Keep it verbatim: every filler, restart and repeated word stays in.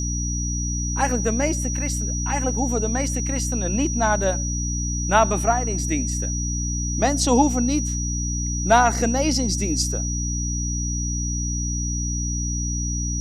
Eigenlijk, de meeste christenen, eigenlijk hoeven de meeste christenen niet naar, de, naar bevrijdingsdiensten. Mensen hoeven niet naar genezingsdiensten.